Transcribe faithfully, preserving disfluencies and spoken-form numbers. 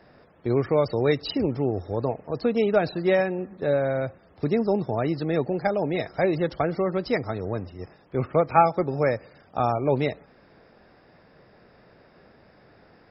比如说所谓庆祝活动，最近一段时间，呃，普京总统啊一直没有公开露面，还有一些传说说健康有问题，比如说他会不会啊、呃、露面？